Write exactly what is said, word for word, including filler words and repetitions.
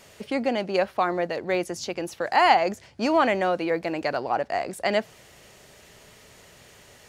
If you're going to be a farmer that raises chickens for eggs, you want to know that you're going to get a lot of eggs. And if